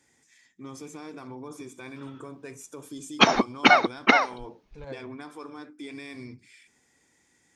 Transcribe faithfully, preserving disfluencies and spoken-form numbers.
No se sabe tampoco si están en un contexto físico o no, ¿verdad? Pero de Claro. alguna forma tienen